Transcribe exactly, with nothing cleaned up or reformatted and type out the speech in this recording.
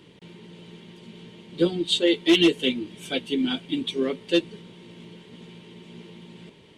"Don't say anything," Fatima interrupted.